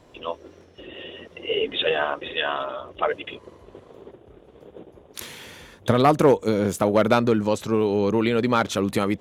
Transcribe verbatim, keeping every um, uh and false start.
no? E bisogna, bisogna fare di più. Tra l'altro eh, stavo guardando il vostro ruolino di marcia, l'ultima vittoria